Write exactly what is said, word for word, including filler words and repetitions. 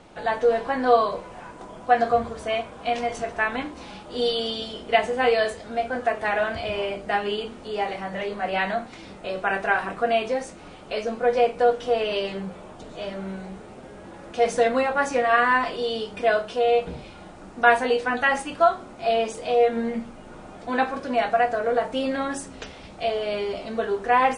La tuve cuando, cuando concursé en el certamen y gracias a Dios me contactaron eh, David y Alejandra y Mariano eh, para trabajar con ellos. Es un proyecto que, eh, que estoy muy apasionada y creo que va a salir fantástico. Es eh, una oportunidad para todos los latinos, eh, involucrarse.